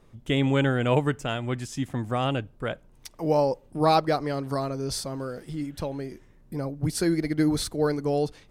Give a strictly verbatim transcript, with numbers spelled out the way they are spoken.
game winner in overtime. What'd you see from Vrana, Brett? Well, Rob got me on Vrana this summer. He told me, you know, we say we're going to do with scoring the goals.